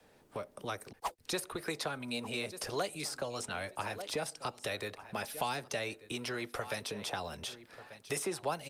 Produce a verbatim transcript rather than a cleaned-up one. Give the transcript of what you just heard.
like, just quickly chiming in here to let you scholars know I have just updated my five-day injury prevention challenge. This is one